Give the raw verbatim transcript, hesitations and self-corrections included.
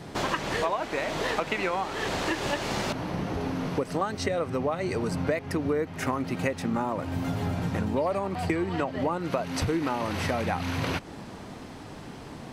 I like that. I'll keep you on. With lunch out of the way, it was back to work trying to catch a marlin. And right on cue, not one but two marlin showed up.